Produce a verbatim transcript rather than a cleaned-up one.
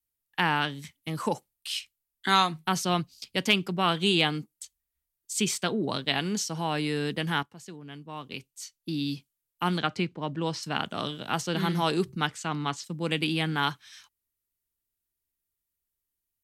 är en chock. Ja. Alltså, jag tänker bara rent sista åren så har ju den här personen varit i andra typer av blåsväder. Alltså mm. han har uppmärksammats för både det ena